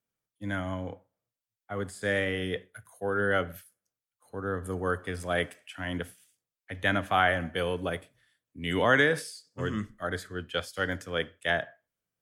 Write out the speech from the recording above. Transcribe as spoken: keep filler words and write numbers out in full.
You know, I would say a quarter of quarter of the work is like trying to f- identify and build like new artists or Mhm. artists who are just starting to like get